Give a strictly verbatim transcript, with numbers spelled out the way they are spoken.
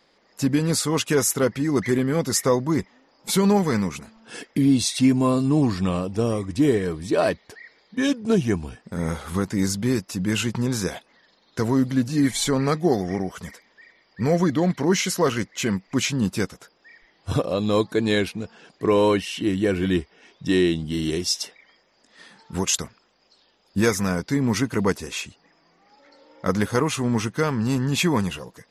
Тебе не сошки, а стропила, переметы, столбы. Все новое нужно. Вестимо нужно, да где взять-то? Бедные мы. А, в этой избе тебе жить нельзя. Того и гляди, все на голову рухнет. Новый дом проще сложить, чем починить этот. Оно, конечно, проще, ежели деньги есть. Вот что. Я знаю, ты мужик работящий. А для хорошего мужика мне ничего не жалко.